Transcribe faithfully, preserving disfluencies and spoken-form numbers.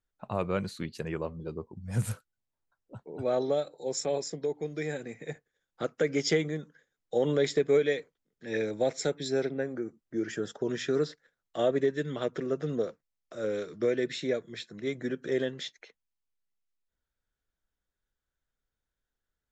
Abi hani su içene yılan bile dokunmuyordu. Valla o sağ olsun dokundu yani. Hatta geçen gün onunla işte böyle e, WhatsApp üzerinden gö- görüşüyoruz, konuşuyoruz. Abi dedin mi, hatırladın mı? E, böyle bir şey yapmıştım diye gülüp eğlenmiştik.